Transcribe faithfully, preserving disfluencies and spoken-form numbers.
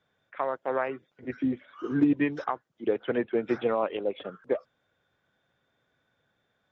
characterize P D P's leading up to the twenty twenty general election. The